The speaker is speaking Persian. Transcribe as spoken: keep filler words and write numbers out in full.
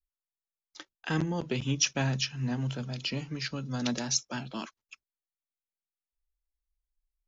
اما به هیچ وجه نه متوجه میشد و نه دست بردار بود.